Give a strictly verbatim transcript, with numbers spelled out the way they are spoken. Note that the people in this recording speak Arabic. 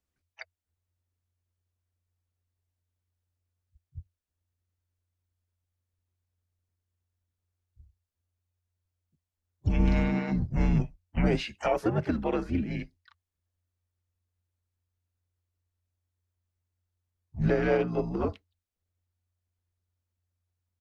إمم، إمم، ماشي، عاصمة البرازيل إيه؟ لا إله إلا الله.